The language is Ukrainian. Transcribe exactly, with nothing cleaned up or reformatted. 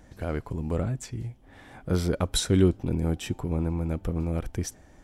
Цікаві колаборації з абсолютно неочікуваними, напевно, артистами.